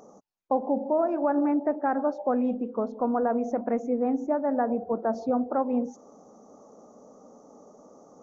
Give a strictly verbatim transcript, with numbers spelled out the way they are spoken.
Ocupó igualmente cargos políticos, como la vicepresidencia de la Diputación Provincial.